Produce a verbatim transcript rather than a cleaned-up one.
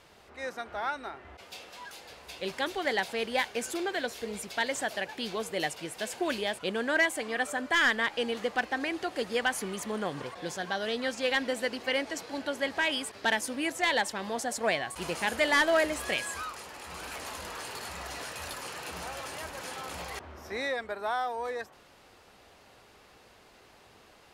Aquí de Santa Ana. El campo de la feria es uno de los principales atractivos de las fiestas Julias en honor a Señora Santa Ana en el departamento que lleva su mismo nombre. Los salvadoreños llegan desde diferentes puntos del país para subirse a las famosas ruedas y dejar de lado el estrés. Sí, en verdad hoy es